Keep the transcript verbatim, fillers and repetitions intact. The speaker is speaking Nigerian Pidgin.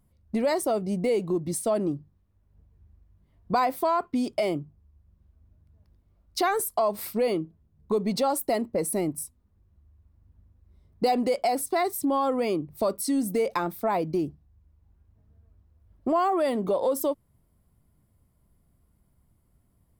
the rest of the day go be sunny. By four p m, chance of rain go be just ten percent. Dem dey expect small rain for Tuesday and Friday. More rain go also